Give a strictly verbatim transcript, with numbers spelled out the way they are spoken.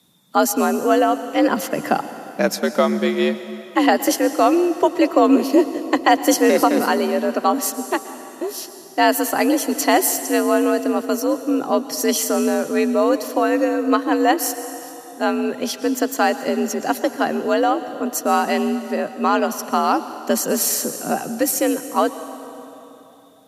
Aus meinem Urlaub in Afrika. Herzlich willkommen, B G. Herzlich willkommen, Publikum. Herzlich willkommen alle hier da draußen. Ja, es ist eigentlich ein Test. Wir wollen heute mal versuchen, ob sich so eine Remote-Folge machen lässt. Ähm, ich bin zurzeit in Südafrika im Urlaub, und zwar in Marloes Park. Das ist äh, ein bisschen out